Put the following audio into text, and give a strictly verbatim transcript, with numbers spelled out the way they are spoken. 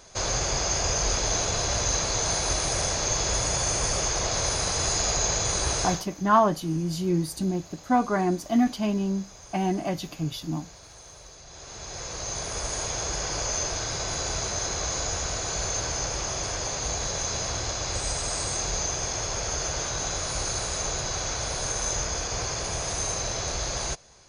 Our technology is used to make the programs entertaining and educational.